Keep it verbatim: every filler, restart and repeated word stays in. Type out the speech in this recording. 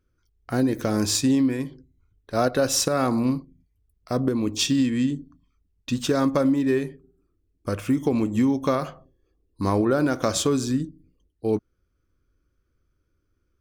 Anne Kansiime, Taata Sam, Abe Mukiibi, Ticha Mpamire, Patrico Mujuuka, Maulana Kasozi,